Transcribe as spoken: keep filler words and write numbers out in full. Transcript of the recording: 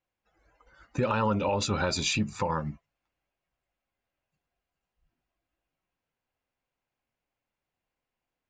The island also has a sheep farm.